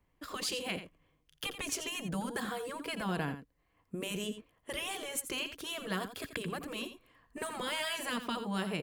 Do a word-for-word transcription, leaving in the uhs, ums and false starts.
خوشی ہے کہ پچھلی دو دہائیوں کے دوران میری ریئل اسٹیٹ کی املاک کی قیمت میں نمایاں اضافہ ہوا ہے۔